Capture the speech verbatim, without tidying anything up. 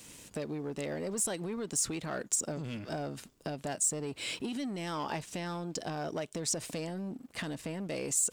that we were there. And it was like we were the sweethearts of mm-hmm. of, of that city. Even now, I found uh, like there's a fan kind of fan base